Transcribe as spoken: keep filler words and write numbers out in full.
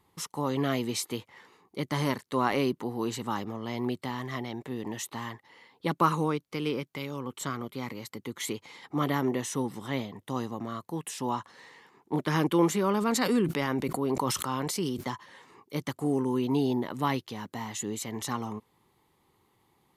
Uskoi naivisti, että Herttua ei puhuisi vaimolleen mitään hänen pyynnöstään, ja pahoitteli, ettei ollut saanut järjestetyksi Madame de Souvrain toivomaa kutsua, mutta hän tunsi olevansa ylpeämpi kuin koskaan siitä, että kuului niin vaikeapääsyisen salon